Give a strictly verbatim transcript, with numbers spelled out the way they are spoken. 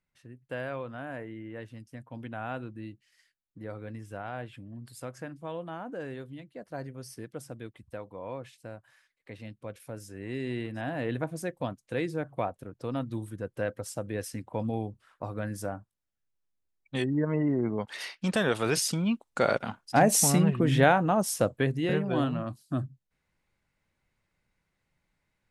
de Theo, né? E a gente tinha combinado de, de organizar junto, só que você não falou nada. Eu vim aqui atrás de você para saber o que Theo gosta, o que que a gente pode fazer, né? Ele vai fazer quanto? Três ou é quatro? Eu tô na dúvida até para saber assim como organizar. E aí, amigo? Então, ele vai fazer cinco, cara. Ah, é Cinco anos, cinco né? já? Nossa, perdi aí Pois um é. ano.